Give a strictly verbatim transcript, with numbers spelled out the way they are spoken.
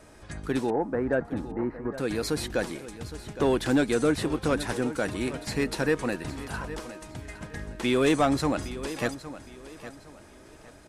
그리고 매일 아침 네 시부터 여섯 시까지 또 저녁 여덟 시부터 자정까지 세 차례 보내드립니다. 비오에이 방송은 백...